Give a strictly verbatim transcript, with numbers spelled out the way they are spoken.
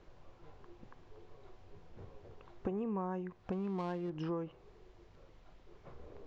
понимаю понимаю джой